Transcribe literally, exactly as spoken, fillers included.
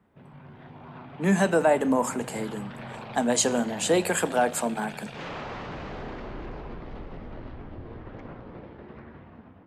Nu hebben wij de mogelijkheden en wij zullen er zeker gebruik van maken.